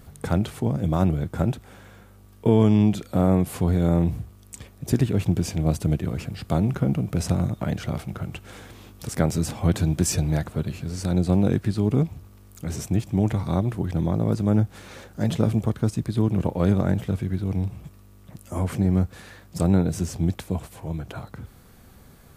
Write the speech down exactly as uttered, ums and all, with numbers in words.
Kant vor, Immanuel Kant. Und äh, vorher erzähle ich euch ein bisschen was, damit ihr euch entspannen könnt und besser einschlafen könnt. Das Ganze ist heute ein bisschen merkwürdig. Es ist eine Sonderepisode. Es ist nicht Montagabend, wo ich normalerweise meine Einschlafen-Podcast-Episoden oder eure Einschlaf-Episoden aufnehme, sondern es ist Mittwochvormittag.